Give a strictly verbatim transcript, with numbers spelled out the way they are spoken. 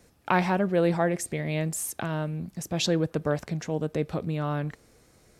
I had a really hard experience, um, especially with the birth control that they put me on.